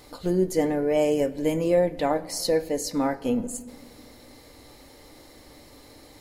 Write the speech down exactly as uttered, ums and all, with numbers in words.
includes an array of linear dark surface markings.